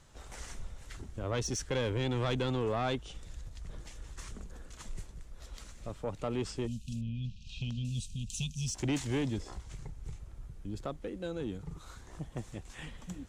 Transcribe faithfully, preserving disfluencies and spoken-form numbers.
Já vai se inscrevendo, vai dando like pra fortalecer. Chegando nos quatrocentos inscritos, viu, Edilson? O Edilson tá peidando aí, ó.